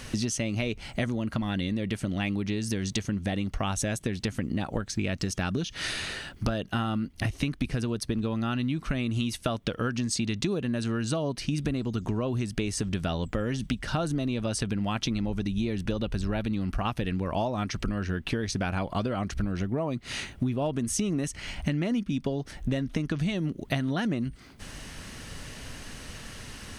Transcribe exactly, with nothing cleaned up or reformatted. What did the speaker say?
It's just saying, hey, everyone come on in. There are different languages. There's different vetting process. There's different networks he had to establish. But um, I think because of what's been going on in Ukraine, he's felt the urgency to do it. And as a result, he's been able to grow his base of developers because many of us have been watching him over the years build up his revenue and profit. And we're all entrepreneurs who are curious about how other entrepreneurs are growing. We've all been seeing this. And many people then think of him and Lemon